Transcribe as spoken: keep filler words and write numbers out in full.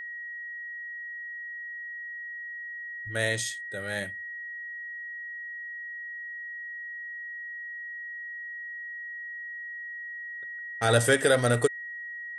ماشي تمام. على فكرة ما انا كنت